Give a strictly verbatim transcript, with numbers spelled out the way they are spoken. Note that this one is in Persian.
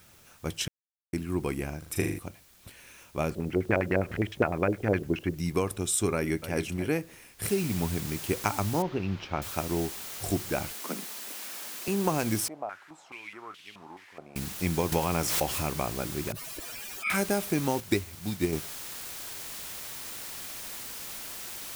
و چه خیلی رو باید طی کنه. و از اونجا که اگر خشت اول کج باشه دیوار تا ثریا کج میره، خیلی مهمه که اعماق این چرخه رو خوب درک کنیم. این مهندسی معکوس رو یه بار دیگه مرور کنیم، این بار واقعا از آخر به اول بگم. هدف ما بهبود